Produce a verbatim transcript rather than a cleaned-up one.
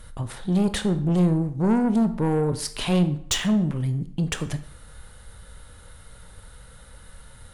of little blue woolly balls came tumbling into the